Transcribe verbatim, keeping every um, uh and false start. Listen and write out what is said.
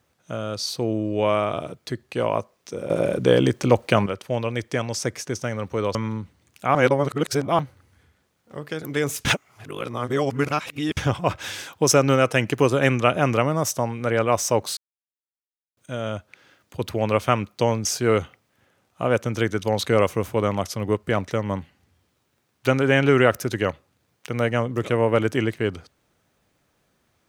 så tycker jag att det är lite lockande. tvåhundranittioen komma sextio stängde den på idag. Ja, idag var det lyckligt. Ja. Okej, det är en spännande. Ja, och sen nu när jag tänker på det så ändrar, ändrar mig nästan när det gäller Assa också. Eh, på tvåhundrafemton så ju, jag vet inte riktigt vad de ska göra för att få den aktien att gå upp egentligen, men den, det är en lurig aktie tycker jag. Den där brukar vara väldigt illikvid.